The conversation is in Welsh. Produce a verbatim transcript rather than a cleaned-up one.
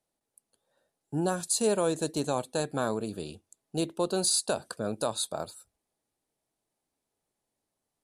Natur oedd y diddordeb mawr i fi, nid bod yn styc mewn dosbarth.